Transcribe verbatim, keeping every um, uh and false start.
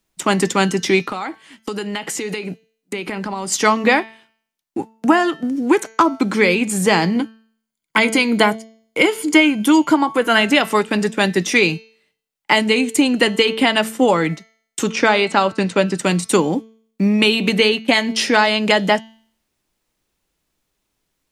twenty twenty-three car, so the next year they, they can come out stronger. Well, with upgrades then, I think that if they do come up with an idea for twenty twenty-three and they think that they can afford to try it out in twenty twenty-two, maybe they can try and get that